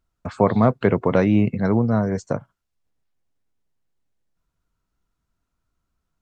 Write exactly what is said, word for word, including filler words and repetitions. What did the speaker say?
forma, pero por ahí en alguna debe estar.